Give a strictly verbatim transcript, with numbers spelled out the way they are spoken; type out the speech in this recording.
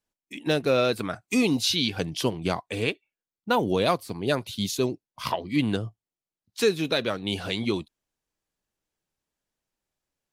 那个怎么运气很重要，哎，那我要怎么样提升好运呢？这就代表你很有